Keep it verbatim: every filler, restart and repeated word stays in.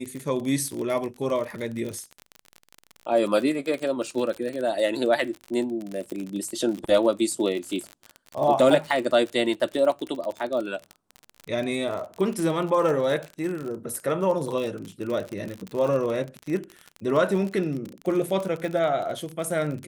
فيفا وبيس ولعبوا الكوره والحاجات دي بس. ايوه ما دي, دي كده كده مشهوره كده كده يعني، واحد اتنين في البلاي ستيشن بتاع هو بيس والفيفا. اه كنت اقول لك حاجه طيب تاني، انت بتقرا كتب او حاجه ولا لا؟ يعني كنت زمان بقرا روايات كتير، بس الكلام ده وانا صغير مش دلوقتي. يعني كنت بقرا روايات كتير. دلوقتي ممكن كل فتره كده اشوف مثلا